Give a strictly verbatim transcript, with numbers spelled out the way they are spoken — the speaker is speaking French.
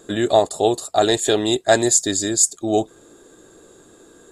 lu entre autres à l'infirmier anesthésiste ou au